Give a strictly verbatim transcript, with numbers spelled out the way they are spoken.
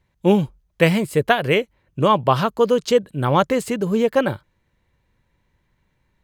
ᱩᱦ, ᱛᱮᱦᱮᱧ ᱥᱮᱛᱟᱜ ᱨᱮ ᱱᱚᱶᱟ ᱵᱟᱦᱟ ᱠᱚᱫᱚ ᱪᱮᱫ ᱱᱟᱣᱟᱛᱮ ᱥᱤᱫ ᱦᱩᱭ ᱟᱠᱟᱱᱟ ?